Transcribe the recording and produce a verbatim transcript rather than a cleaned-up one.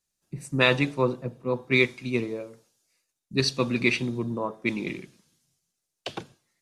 If magic was appropriately rare, this publication would not be needed.